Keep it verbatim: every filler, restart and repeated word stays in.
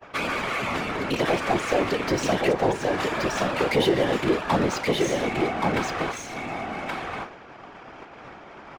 Il reste un solde de cinq euros, solde de cinq euros que je vais régler en espèces, que je vais régler en espèces.